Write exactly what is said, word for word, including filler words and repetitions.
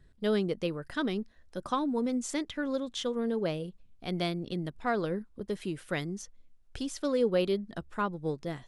Knowing that they were coming, the calm woman sent her little children away, and then, in the parlor, with a few friends, peacefully awaited a probable death.